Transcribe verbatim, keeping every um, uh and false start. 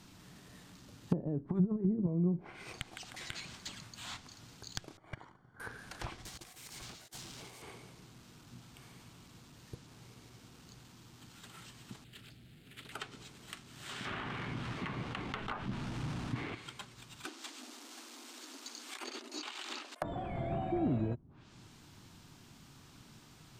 Put over here, Bongo.